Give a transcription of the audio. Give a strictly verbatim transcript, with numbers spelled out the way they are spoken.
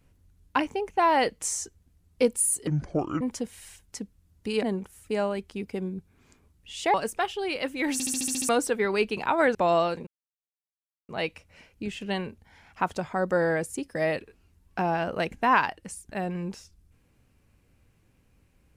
I think that it's important to f- to be and feel like you can share, especially if you're most of your waking hours full. Like, you shouldn't have to harbor a secret uh, like that. And